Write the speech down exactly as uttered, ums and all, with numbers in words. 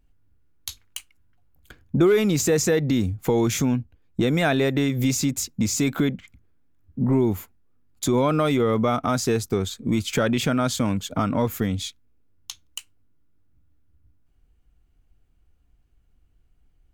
During the Sese Day for Osun, Yemi Alade visits the sacred grove to honor Yoruba ancestors with traditional songs and offerings.